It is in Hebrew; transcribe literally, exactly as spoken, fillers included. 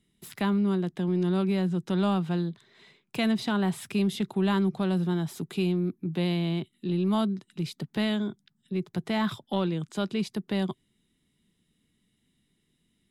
הסכמנו על הטרמינולוגיה הזאת או לא, אבל כן אפשר להסכים שכולנו כל הזמן עסוקים בללמוד, להשתפר, להתפתח או לרצות להשתפר.